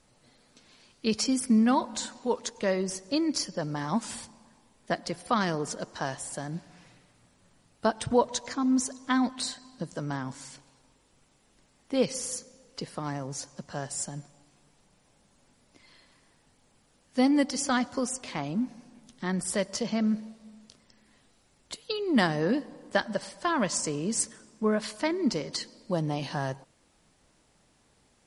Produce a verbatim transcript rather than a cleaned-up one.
It is not what goes into the mouth that defiles a person, but what comes out of the mouth. This defiles a person. Then the disciples came and said to him, "Do you know that the Pharisees were offended when they heard?"